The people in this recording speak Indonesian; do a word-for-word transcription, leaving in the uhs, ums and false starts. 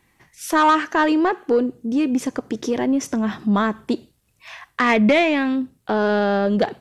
Salah kalimat pun dia bisa kepikirannya setengah mati. Ada yang nggak uh,